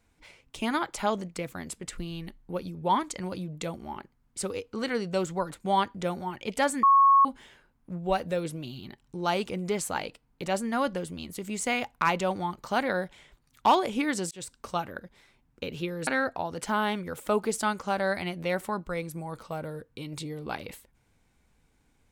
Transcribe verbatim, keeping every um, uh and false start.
cannot tell the difference between what you want and what you don't want. So it, literally those words, want, don't want, it doesn't know what those mean. Like and dislike, it doesn't know what those mean. So if you say, I don't want clutter, all it hears is just clutter. It hears clutter all the time. You're focused on clutter, and it therefore brings more clutter into your life.